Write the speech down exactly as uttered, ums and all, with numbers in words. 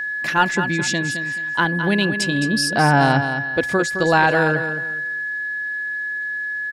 contributions on winning teams. Uh, but first, the latter